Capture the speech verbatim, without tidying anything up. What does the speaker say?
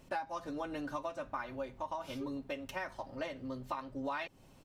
แต่พอถึงวันหนึ่งเขาก็จะไปเว้ยเพราะเขาเห็นมึงเป็นแค่ของเล่นมึงฟังกูไว้